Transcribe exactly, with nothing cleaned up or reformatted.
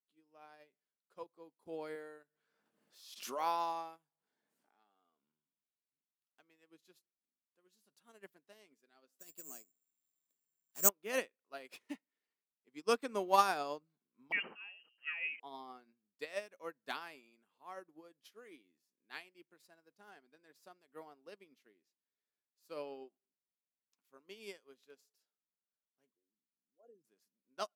Esculite, cocoa coir, straw. Um, I mean, it was just, there was just a ton of different things. And I was thinking, like, I don't get it. Like, if you look in the wild, on dead or dying hardwood trees ninety percent of the time. And then there's some that grow on living trees. So for me, it was just like, what is this? No,